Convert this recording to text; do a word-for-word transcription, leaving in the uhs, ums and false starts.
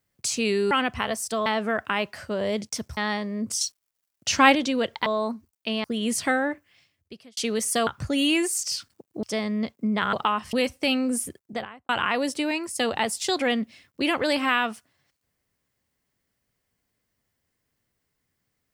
to put on a pedestal wherever I could to and try to do whatever and please her, because she was so pleased and not off with things that I thought I was doing. So as children, we don't really have